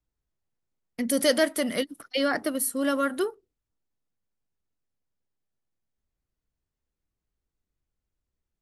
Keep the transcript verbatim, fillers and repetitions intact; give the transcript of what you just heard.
انتوا تقدر تنقله في اي وقت بسهولة برضو؟